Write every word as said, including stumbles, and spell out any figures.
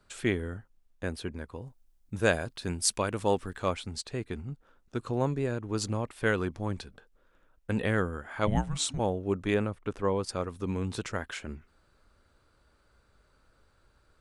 Fear, answered Nicholl, that, in spite of all precautions taken, the Columbiad was not fairly pointed. An error, however small, would be enough to throw us out of the moon's attraction.